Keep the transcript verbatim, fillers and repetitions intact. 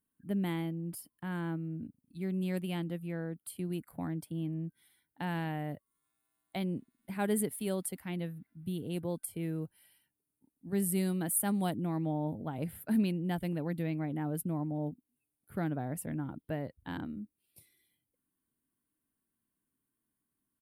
the mend. Um, you're near the end of your two-week quarantine. Uh, and how does it feel to kind of be able to resume a somewhat normal life? I mean, nothing that we're doing right now is normal, coronavirus or not, but um,